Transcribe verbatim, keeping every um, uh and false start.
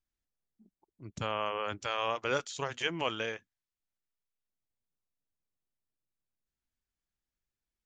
انت انت بدأت تروح الجيم ولا ايه؟